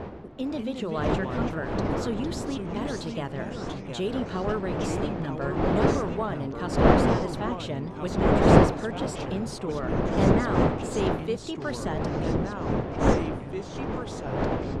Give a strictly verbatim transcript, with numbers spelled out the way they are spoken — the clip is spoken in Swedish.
Individualize your comfort so you sleep better together. J D Power rates Sleep Number number one in customer satisfaction with mattresses purchased in store. And now, save fifty percent. And now, save fifty percent.